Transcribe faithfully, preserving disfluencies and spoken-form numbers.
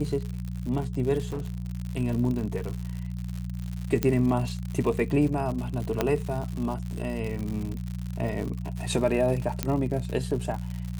países más diversos en el mundo entero, que tienen más tipos de clima, más naturaleza, más eh, eh, esas variedades gastronómicas. Es, o sea,